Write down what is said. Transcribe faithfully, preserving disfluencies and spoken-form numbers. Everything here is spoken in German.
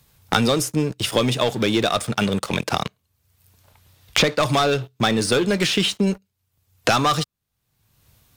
Ansonsten, ich freue mich auch über jede Art von anderen Kommentaren. Checkt auch mal meine Söldnergeschichten. Da mache ich